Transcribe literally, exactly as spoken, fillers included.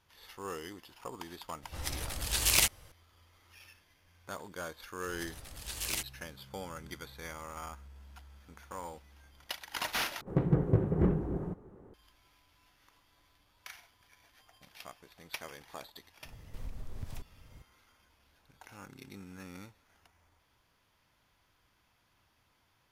through, which is probably this one here. That will go through to this transformer and give us our uh, control. Oh, fuck, this thing's covered in plastic. Try and get in there.